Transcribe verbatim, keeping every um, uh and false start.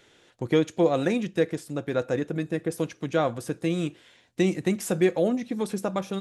Porque, tipo, além de ter a questão da pirataria, também tem a questão, tipo, de, ah, você tem, tem, tem que saber onde que você está baixando